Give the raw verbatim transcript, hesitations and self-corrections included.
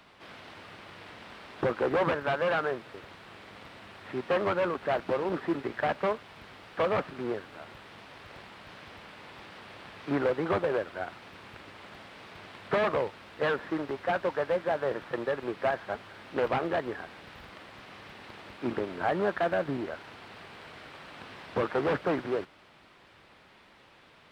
Porque yo verdaderamente, si tengo de luchar por un sindicato, todo es mierda. Y lo digo de verdad. Todo el sindicato que deja de defender mi casa me va a engañar. Y me engaña cada día. Porque yo estoy bien.